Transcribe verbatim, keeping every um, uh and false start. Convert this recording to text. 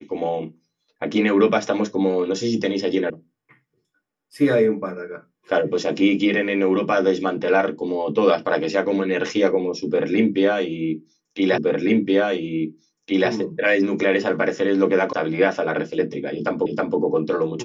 como aquí en Europa estamos como, no sé si tenéis allí en Europa. Sí, hay un par acá. Claro, pues aquí quieren en Europa desmantelar como todas para que sea como energía como súper limpia y, y la súper limpia y, y las mm. centrales nucleares al parecer es lo que da estabilidad a la red eléctrica. Yo tampoco, yo tampoco controlo mucho